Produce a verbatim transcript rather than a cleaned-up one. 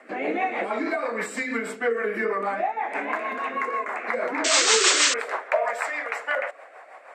Amen. Now, you got to receive the Spirit in here tonight. Yeah, you got to receive it or receive the Spirit.